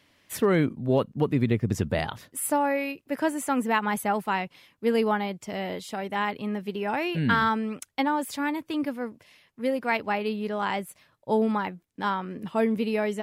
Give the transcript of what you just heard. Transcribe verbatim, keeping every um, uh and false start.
through what, what the video clip is about. So because the song's about myself, I really wanted to show that in the video. Mm. Um, and I was trying to think of a really great way to utilise all my um, home videos